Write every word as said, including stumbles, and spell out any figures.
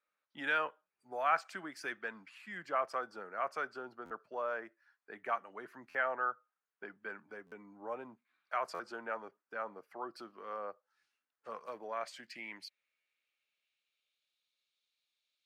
You know, the last two weeks they've been huge outside zone. Outside zone's been their play. They've gotten away from counter. They've been they've been running outside zone down the down the throats of uh, of the last two teams.